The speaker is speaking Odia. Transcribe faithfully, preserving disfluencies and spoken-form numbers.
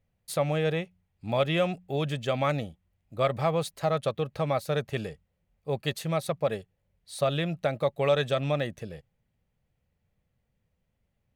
ସମୟରେ, ମରିୟମ୍ ଉଜ୍ ଜମାନୀ ଗର୍ଭାବସ୍ଥାର ଚତୁର୍ଥ ମାସରେ ଥିଲେ ଓ କିଛି ମାସ ପରେ ସଲିମ୍ ତାଙ୍କ କୋଳରେ ଜନ୍ମ ନେଇଥିଲେ ।